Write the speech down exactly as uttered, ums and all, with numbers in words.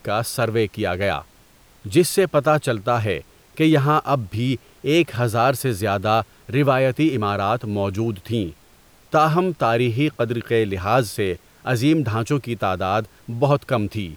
کا سروے کیا گیا، جس سے پتہ چلتا ہے کہ یہاں اب بھی ایک ہزار سے زیادہ روایتی عمارات موجود تھیں، تاہم تاریخی قدر کے لحاظ سے عظیم ڈھانچوں کی تعداد بہت کم تھی۔